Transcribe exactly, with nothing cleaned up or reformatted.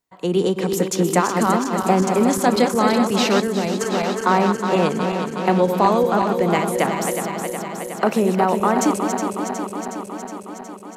eighty-eight cups of tea dot com, and in the subject line, be sure to write, I'm in, and we'll follow up with the next steps. Okay, now on to...